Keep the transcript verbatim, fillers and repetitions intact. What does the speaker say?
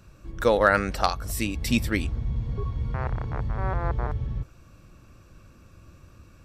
go around and talk. See T three.